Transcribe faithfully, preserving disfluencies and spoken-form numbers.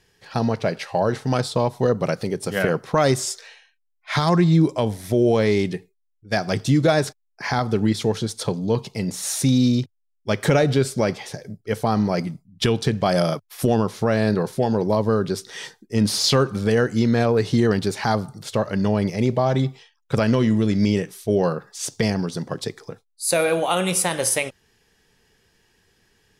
how much I charge for my software, but I think it's a yeah. fair price. How do you avoid that? Like, do you guys have the resources to look and see, like, could I just like, if I'm like jilted by a former friend or former lover, just insert their email here and just have start annoying anybody? Because I know you really mean it for spammers in particular. So it will only send a single